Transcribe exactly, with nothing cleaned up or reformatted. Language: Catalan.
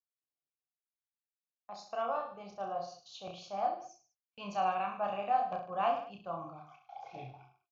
Es troba des de les Seychelles fins a la Gran Barrera de Corall i Tonga.